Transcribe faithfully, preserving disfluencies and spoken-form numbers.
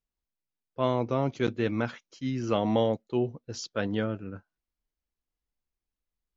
Pendant que des marquises en manteaux espagnols